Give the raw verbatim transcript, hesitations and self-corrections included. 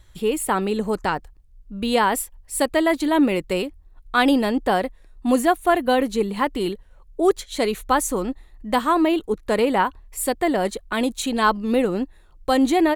हे सामील होतात, बियास सतलजला मिळते आणि नंतर मुझफ्फरगढ जिल्ह्यातील उच शरीफपासून दहा मैल उत्तरेला सतलज आणि चिनाब मिळून पंजनद